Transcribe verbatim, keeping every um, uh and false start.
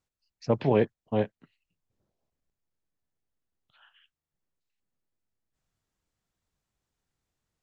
Ça pourrait, ouais.